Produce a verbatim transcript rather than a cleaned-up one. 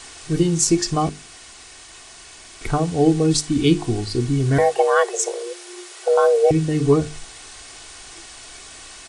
Within six months, become almost the equals of the American artisans among whom they work.